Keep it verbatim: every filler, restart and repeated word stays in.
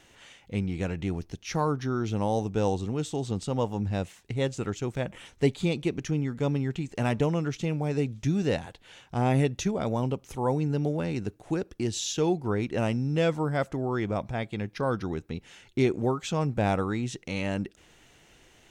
and you got to deal with the chargers and all the bells and whistles, and some of them have heads that are so fat they can't get between your gum and your teeth, and I don't understand why they do that. I had two. I wound up throwing them away. The Quip is so great, and I never have to worry about packing a charger with me. It works on batteries, and